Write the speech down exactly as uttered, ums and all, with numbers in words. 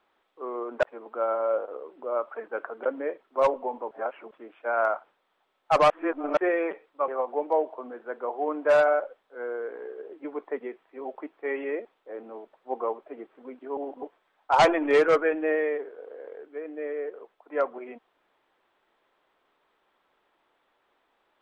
ndakebwa bwa Perezida Kagame bawugomba byashukisha abasirikare bagomba gukomeza gahunda y'ubutegetsi uko iteye no kuvuga ubutegetsi bw'igihugu ahanini rero bene bene kuriya guhinda